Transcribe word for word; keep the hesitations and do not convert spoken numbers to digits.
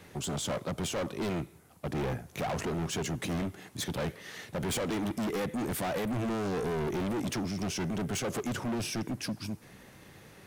hun så har solgt. Der blev solgt en, og det er, kan afsløre nu, Sergio Keem, vi skal drikke. Der blev solgt en i atten, fra atten elleve i to tusind og sytten, den blev solgt for et hundrede og sytten tusind